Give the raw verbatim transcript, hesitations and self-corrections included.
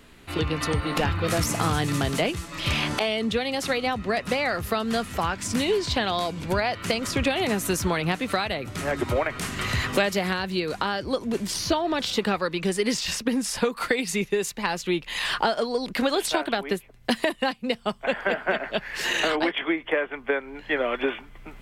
Vince will be back with us on Monday. And joining us right now, Bret Baier from the Fox News Channel. Bret, thanks for joining us this morning. Happy Friday. Yeah, good morning. Glad to have you. Uh, so much to cover because it has just been so crazy this past week. Uh, can we let's talk about week? this? I know. uh, which week hasn't been, you know, just